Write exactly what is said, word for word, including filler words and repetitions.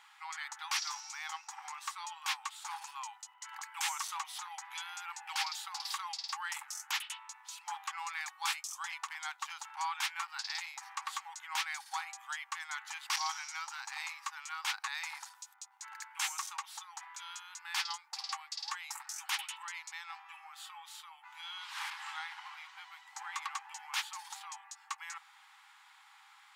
On that dodo, man, I'm going solo, solo. I'm doing so, so good, I'm doing so, so great. Smoking on that white grape and I just bought another ace. Smoking on that white grape and I just bought another ace, another ace. Doing so, so good, man, I'm doing great. Doing great, man, I'm doing so, so good. Man, I ain't really living great, I'm doing so, so, man.